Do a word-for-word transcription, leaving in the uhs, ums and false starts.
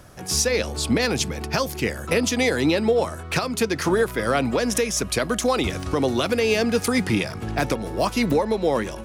Sales, management, healthcare, engineering, and more. Come to the Career Fair on Wednesday, September twentieth from eleven a.m. to three p.m. at the Milwaukee War Memorial.